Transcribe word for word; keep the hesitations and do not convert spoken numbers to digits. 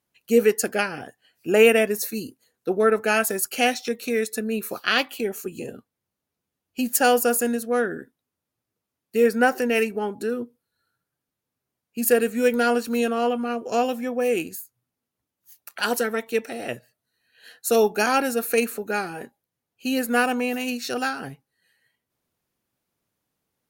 Give it to God. Lay it at his feet. The word of God says, cast your cares to me, for I care for you. He tells us in his word. There's nothing that he won't do. He said, if you acknowledge me in all of my, all of your ways, I'll direct your path. So God is a faithful God. He is not a man that he shall lie.